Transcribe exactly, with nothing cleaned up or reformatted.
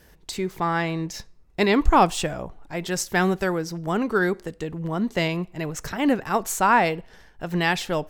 to find an improv show. I just found that there was one group that did one thing, and it was kind of outside of Nashville